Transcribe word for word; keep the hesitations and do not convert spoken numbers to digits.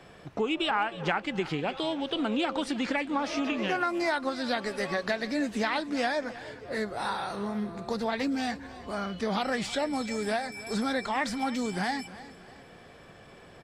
कोई भी जाके देखेगा तो वो तो नंगी आंखों से दिख रहा है कि वहाँ शिवलिंग है। तो नंगी आंखों से जाके देखेगा, लेकिन इतिहास भी है। कोतवाली में त्योहार रजिस्टर मौजूद है, उसमें रिकॉर्ड्स मौजूद हैं।